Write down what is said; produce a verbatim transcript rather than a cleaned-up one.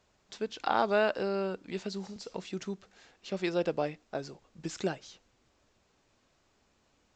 Twitch, aber äh, wir versuchen es auf YouTube. Ich hoffe, ihr seid dabei. Also, bis gleich.